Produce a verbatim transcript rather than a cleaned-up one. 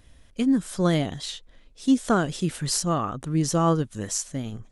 In a flash, he thought he foresaw the result of this thing.